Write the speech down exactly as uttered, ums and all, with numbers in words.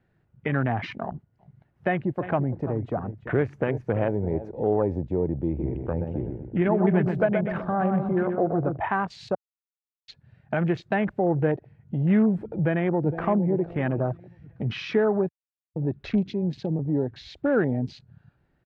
International. Thank you for coming today, John. Chris, thanks for having me. It's always a joy to be here. Thank you. You know, we've been spending time here over the past several months, and I'm just thankful that you've been able to come here to Canada and share with us the teachings, some of your experience